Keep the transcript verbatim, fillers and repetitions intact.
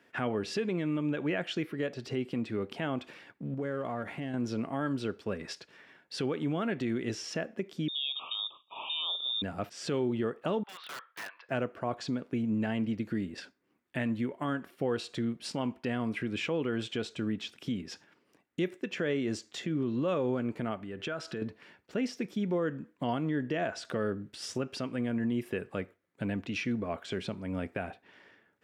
how we're sitting in them that we actually forget to take into account where our hands and arms are placed. So what you want to do is set the keyboard enough so your elbows are bent at approximately ninety degrees, and you aren't forced to slump down through the shoulders just to reach the keys. If the tray is too low and cannot be adjusted, place the keyboard on your desk or slip something underneath it, like an empty shoebox or something like that.